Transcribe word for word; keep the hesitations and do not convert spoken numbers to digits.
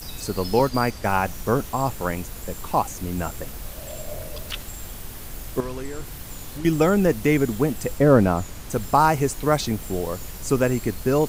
so the Lord my God burnt offerings that cost me nothing. Earlier, we learned that David went to Araunah to buy his threshing floor so that he could build